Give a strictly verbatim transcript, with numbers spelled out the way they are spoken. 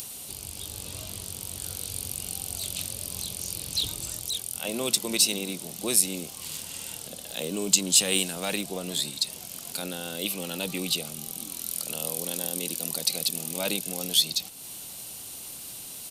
I know competition iriko because I know in China variko vanozviita kana even wana na Belgium kana una na America mukati kati mu variko vanozviita.